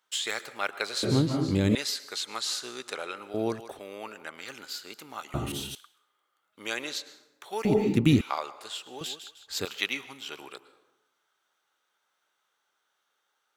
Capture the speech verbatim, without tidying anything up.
Certo, markas essas Mas میٲنِس قٕسمَس سۭتۍ رلن وول خوٗن نہ میلنہٕ سۭتۍ مایوس میٲنِس فوری طبی حالتس اوس سرجری ہُنٛد ضروٗرت